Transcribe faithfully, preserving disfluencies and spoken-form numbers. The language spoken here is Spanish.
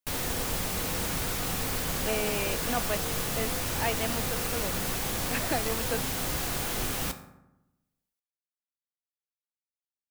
Eh, no, pues es, hay de muchos colores. Hay de muchos